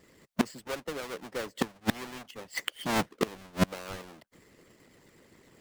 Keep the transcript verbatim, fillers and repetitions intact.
This is one thing I want you guys to really just keep in mind.